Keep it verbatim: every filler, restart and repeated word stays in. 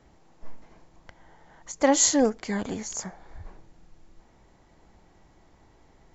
страшилки алиса